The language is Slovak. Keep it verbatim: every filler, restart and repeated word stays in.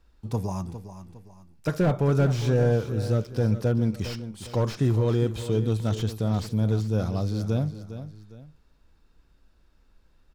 To vládu. Tak treba povedať, že za ten termín skorších volieb sú jednoznačne strana Smer es dé a Hlas es dé.